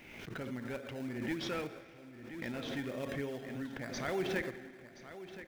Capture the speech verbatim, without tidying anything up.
because my gut told me to do so, and let's do the uphill root pass. I always take a